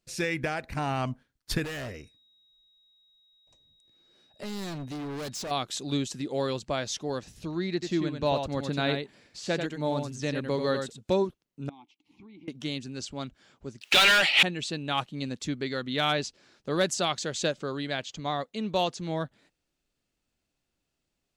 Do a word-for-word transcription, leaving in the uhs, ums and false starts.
S A dot com today. And the Red Sox lose to the Orioles by a score of three to two in Baltimore tonight. Cedric Mullins and Xander Bogaerts both notched three hit games in this one, with Gunnar Henderson knocking in the two big R B Is. The Red Sox are set for a rematch tomorrow in Baltimore.